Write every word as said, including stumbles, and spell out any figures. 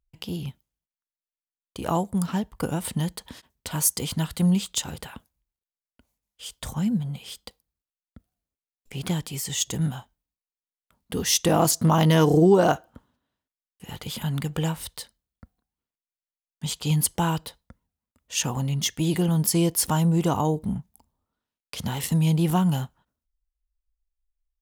Geh. Die Augen halb geöffnet, taste ich nach dem Lichtschalter. Ich träume nicht. Wieder diese Stimme. »Du störst meine Ruhe«, werde ich angeblafft. Ich gehe ins Bad, schaue in den Spiegel und sehe zwei müde Augen, kneife mir in die Wange.